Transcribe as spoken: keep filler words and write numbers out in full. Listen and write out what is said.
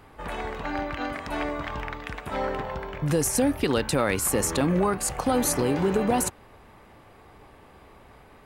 The circulatory system works closely with the rest.